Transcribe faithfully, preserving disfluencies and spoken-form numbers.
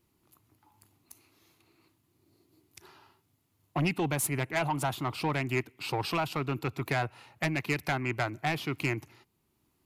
A nyitóbeszédek elhangzásának sorrendjét sorsolással döntöttük el, ennek értelmében elsőként